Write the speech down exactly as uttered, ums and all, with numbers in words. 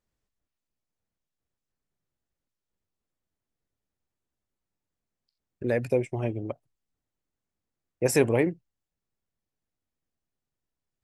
اللعيب بتاعي مش مهاجم بقى. ياسر ابراهيم.